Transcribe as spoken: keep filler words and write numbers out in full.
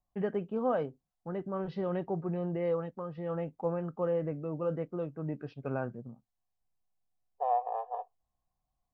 এটাতে কি হয়, অনেক মানুষের অনেক ওপিনিয়ন দেয়, অনেক মানুষের অনেক কমেন্ট করে, দেখবে ওগুলো দেখলেও একটু ডিপ্রেশন চলে আসবে তোমার। হ্যাঁ, হ্যাঁ, হ্যাঁ।